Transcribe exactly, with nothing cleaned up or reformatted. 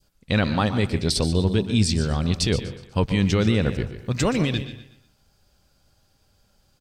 And it might make it just a little bit easier on you too. Hope you enjoy the interview. Well, joining me today